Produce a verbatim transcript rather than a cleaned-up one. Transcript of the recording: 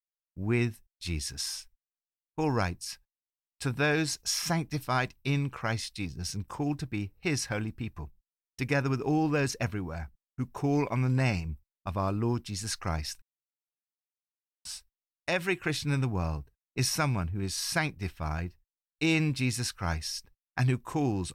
with Jesus. Paul writes, to those sanctified in Christ Jesus and called to be his holy people, together with all those everywhere who call on the name of our Lord Jesus Christ. Every Christian in the world is someone who is sanctified in Jesus Christ and who calls